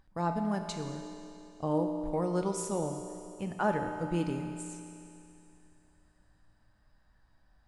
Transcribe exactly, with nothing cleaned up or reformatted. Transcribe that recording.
Robin went to her, oh, poor little soul, in utter obedience.